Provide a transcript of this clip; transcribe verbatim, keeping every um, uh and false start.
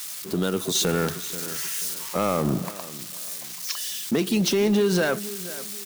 the medical center. Um, making changes at